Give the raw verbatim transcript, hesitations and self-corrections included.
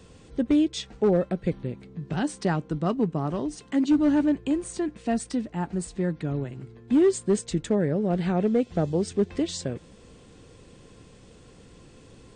the beach, or a picnic. Bust out the bubble bottles and you will have an instant festive atmosphere going. Use this tutorial on how to make bubbles with dish soap.